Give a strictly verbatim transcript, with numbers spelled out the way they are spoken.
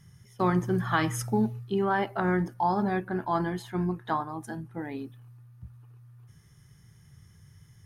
Thornton High School, Eli earned All-American honors from McDonald's and Parade.